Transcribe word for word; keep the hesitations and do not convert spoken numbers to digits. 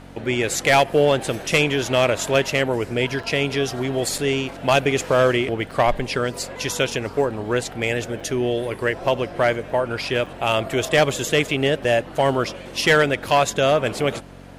It'll be a scalpel and some changes, not a sledgehammer with major changes. We will see. My biggest priority will be crop insurance. It's just such an important risk management tool, a great public-private partnership um, to establish a safety net that farmers share in the cost of. And so